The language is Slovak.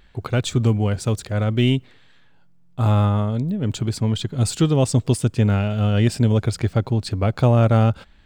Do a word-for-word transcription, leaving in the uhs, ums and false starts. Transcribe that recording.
ku kratšiu dobu aj v Saudskej Arábii. A neviem, čo by som ešte... A študoval som v podstate na jesennej lekárskej fakulte bakalára.